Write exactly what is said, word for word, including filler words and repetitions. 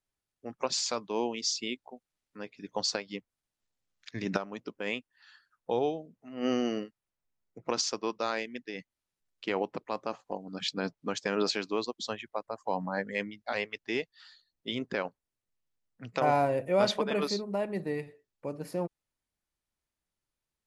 um processador, um i cinco, né, que ele consegue lidar muito bem, ou um, um processador da A M D, que é outra plataforma. Nós, né, nós temos essas duas opções de plataforma, a AMD e Intel. Então, Ah, eu nós acho que eu podemos... prefiro um da A M D. Pode ser um.